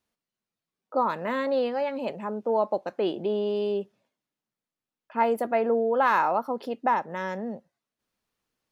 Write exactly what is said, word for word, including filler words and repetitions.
ก่อนหน้านี้ก็ยังเห็นทำตัวปกติดี ใครจะไปรู้ล่ะว่าเขาคิดแบบนั้น